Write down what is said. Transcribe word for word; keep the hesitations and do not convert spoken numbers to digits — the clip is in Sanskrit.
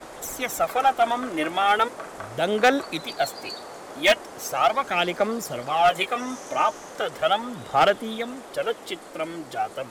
अस्य सफलतमं निर्माणं दङ्गल् इति अस्ति, यत् सार्वकालिकं सर्वाधिकं प्राप्तधनं भारतीयं चलच्चित्रं जातम्।